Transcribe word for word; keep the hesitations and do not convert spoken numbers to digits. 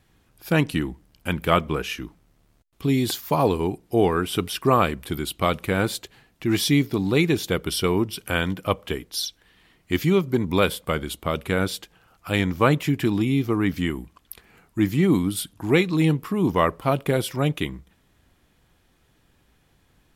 Thank you, and God bless you. Please follow or subscribe to this podcast to receive the latest episodes and updates. If you have been blessed by this podcast, I invite you to leave a review. Reviews greatly improve our podcast ranking.